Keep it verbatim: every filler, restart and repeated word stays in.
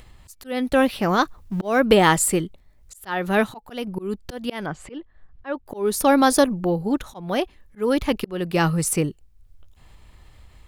ৰেষ্টুৰেণ্টৰ সেৱা বৰ বেয়া আছিল। ছাৰ্ভাৰসকলে গুৰুত্ব দিয়া নাছিল আৰু ক'ৰ্ছৰ মাজত বহুত সময় ৰৈ থাকিবলগীয়া হৈছিল।